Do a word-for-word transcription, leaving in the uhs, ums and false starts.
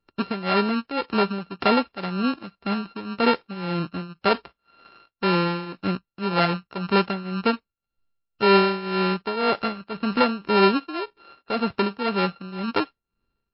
Y generalmente los musicales para mí están siempre eh, en top, eh, en, igual, completamente. Eh, todo, eh, por ejemplo, en Disney, todas las películas de descendientes